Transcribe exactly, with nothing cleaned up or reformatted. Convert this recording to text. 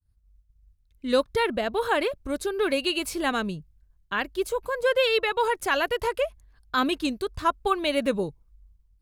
লোকটার ব্যবহারে প্রচণ্ড রেগে গেছিলাম আমি। আর কিছুক্ষণ যদি এই ব্যবহার চালাতে থাকে, আমি কিন্তু থাপ্পড় মেরে দেবো।